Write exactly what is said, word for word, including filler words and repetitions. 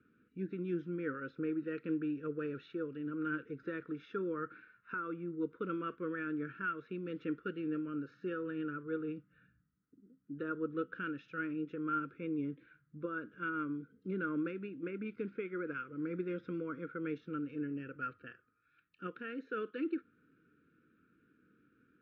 you can use mirrors. Maybe that can be a way of shielding. I'm not exactly sure how you will put them up around your house. He mentioned putting them on the ceiling. I really, that would look kind of strange in my opinion. But, um, you know, maybe maybe you can figure it out. Or maybe there's some more information on the internet about that. Okay, so thank you.